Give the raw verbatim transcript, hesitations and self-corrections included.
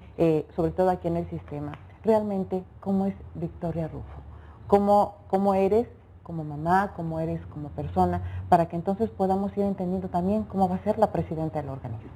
eh, sobre todo aquí en el sistema, realmente cómo es Victoria Rufo, cómo, cómo eres como mamá, cómo eres como persona, para que entonces podamos ir entendiendo también cómo va a ser la presidenta del organismo.